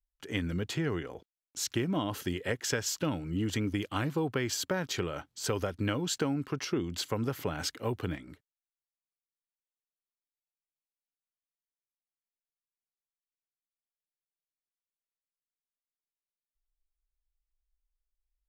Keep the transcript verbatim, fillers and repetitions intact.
in the material. Skim off the excess stone using the Ivo-based spatula so that no stone protrudes from the flask opening.